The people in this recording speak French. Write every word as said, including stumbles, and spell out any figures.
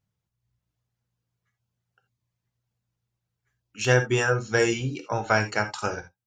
J'ai bien veillé en vingt-quatre heures.